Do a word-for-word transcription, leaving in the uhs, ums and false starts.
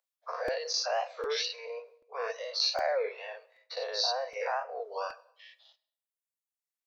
Credits that first game would inspire him to design the Apple One.